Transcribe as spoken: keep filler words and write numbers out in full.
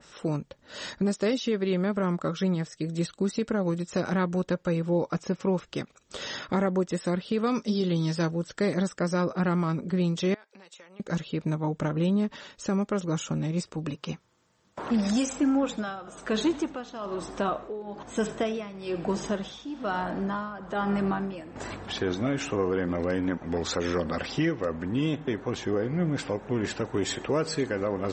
фонд. В настоящее время в рамках женевских дискуссий проводится работа по его оцифровке. О работе с архивом Елене Заводской рассказал Роман Гвинджия, начальник архивного управления самопровозглашенной республики. Если можно, скажите, пожалуйста, о состоянии Госархива на данный момент. Все знают, что во время войны был сожжен архив, ОБНИ, и после войны мы столкнулись с такой ситуацией, когда у нас